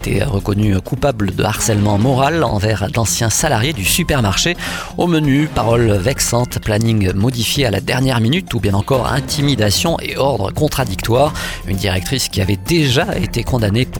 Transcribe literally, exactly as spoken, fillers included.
été reconnu coupable de harcèlement moral envers d'anciens salariés du supermarché. Au menu, paroles vexantes, planning modifié à la dernière minute ou bien encore intimidation et ordre contradictoire. Une directrice qui avait déjà été condamnée pour